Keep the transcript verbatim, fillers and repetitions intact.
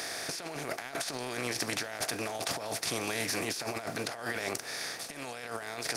someone who absolutely needs to be drafted in all twelve team leagues, and he's someone I've been targeting in the later rounds because